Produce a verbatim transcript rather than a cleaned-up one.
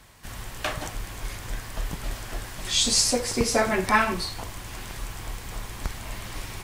It's just sixty-seven pounds.